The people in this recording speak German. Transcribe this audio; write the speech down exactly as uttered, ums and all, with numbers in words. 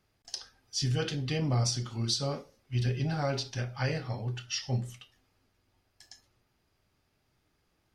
Sie wird in dem Maße größer, wie der Inhalt der Eihaut schrumpft.